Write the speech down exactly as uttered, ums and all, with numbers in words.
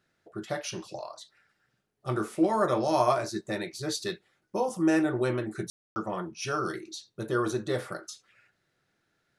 protection clause. Under Florida law, as it then existed, both men and women could serve on juries, but there was a difference.